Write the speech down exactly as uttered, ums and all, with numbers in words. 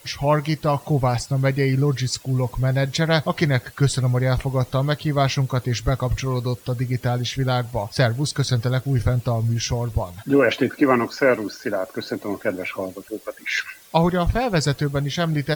Sargita, a Kovászna megyei Logi Schoolok menedzsere, akinek köszönöm, hogy elfogadta a meghívásunkat és bekapcsolódott a digitális világba. Szervusz, köszöntelek újfent a műsorban. Jó estét kívánok, szervusz Szilárd, köszöntöm a kedves hallgatókat is. Ahogy a felvezetőben is említett,